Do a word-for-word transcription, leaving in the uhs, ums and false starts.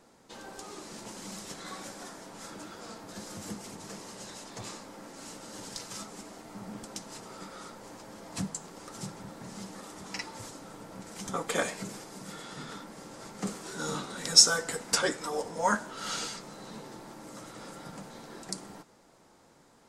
Okay. Uh, I guess that could tighten a little more.